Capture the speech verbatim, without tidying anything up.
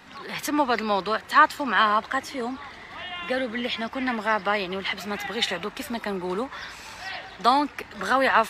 اهتموا بهذا الموضوع، تعاطفوا معاها، بقات فيهم قالوا باللي حنا كنا مغابه يعني والحبس ما تبغيش العدو كيف ما كنقولوا، دونك بغاو يعرفوا